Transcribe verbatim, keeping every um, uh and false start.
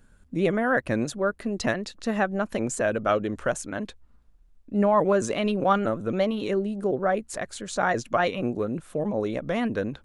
The Americans were content to have nothing said about impressment, nor was any one of the many illegal rights exercised by England formally abandoned.